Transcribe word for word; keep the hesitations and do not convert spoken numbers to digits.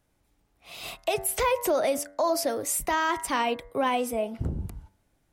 Its title is also "Star Tide Rising".